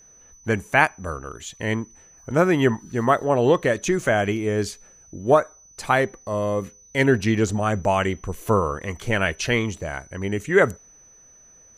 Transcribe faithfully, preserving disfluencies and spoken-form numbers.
than fat burners. And another thing you, you might want to look at too, Fatty, is what type of energy does my body prefer, and can I change that? I mean, if you have